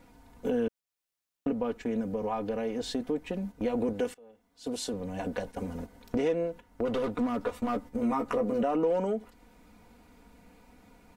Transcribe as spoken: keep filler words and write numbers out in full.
ልባቸው የነበሩ ሀገራዊ እሴቶችን ያጎደፈ ስብስብ ነው ያጋጠመን ይሄን ወደ ህግ ማቀፍ ማቅረብ እንዳለ ሆኖ